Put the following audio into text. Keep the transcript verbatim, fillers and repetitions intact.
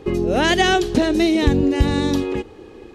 Adam Pemiana